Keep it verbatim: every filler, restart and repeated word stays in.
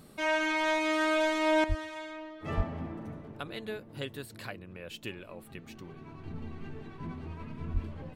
Am Ende hält es keinen mehr still auf dem Stuhl.